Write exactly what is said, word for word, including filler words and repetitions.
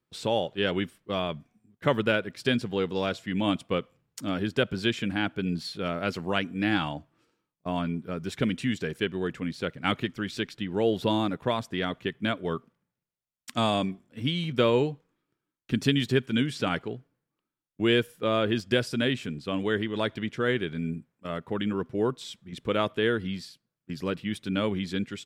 assault. Yeah, we've uh, covered that extensively over the last few months, but uh, his deposition happens uh, as of right now on uh, this coming Tuesday, February twenty-second. Outkick three sixty rolls on across the Outkick network. Um, he, though, continues to hit the news cycle with uh, his destinations on where he would like to be traded. And uh, according to reports he's put out there, he's he's let Houston know he's interested